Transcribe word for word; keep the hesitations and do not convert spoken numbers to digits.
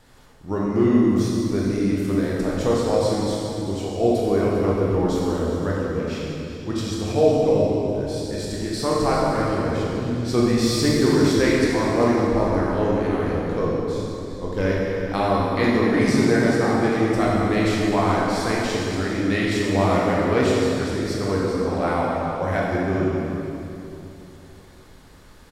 removes the need for the antitrust lawsuits, which will ultimately open up the doors for regulation, which is the whole goal of this, is to get some type of regulation so these singular states aren't running upon their own internet codes, okay? Um, and the reason there has not been any type of nationwide sanctions or any nationwide regulations is because the N C double A doesn't allow or have the ability